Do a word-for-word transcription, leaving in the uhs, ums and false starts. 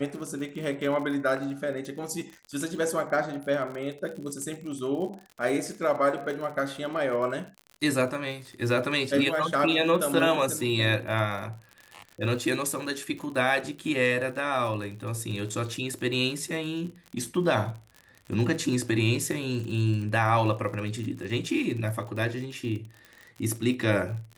você vê que requer uma habilidade diferente. É como se, se você tivesse uma caixa de ferramenta que você sempre usou, aí esse trabalho pede uma caixinha maior, né? Exatamente, exatamente. Pede e eu não tinha noção, assim, é, a, eu não tinha noção da dificuldade que era da aula. Então, assim, eu só tinha experiência em estudar. Eu nunca tinha experiência em, em dar aula propriamente dita. A gente, na faculdade, a gente explica